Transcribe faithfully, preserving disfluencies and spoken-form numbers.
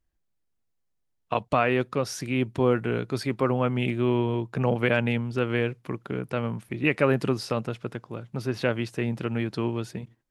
Opa, eu consegui pôr, consegui pôr um amigo que não vê animes a ver, porque está mesmo fixe. E aquela introdução está espetacular. Não sei se já viste a intro no YouTube, assim.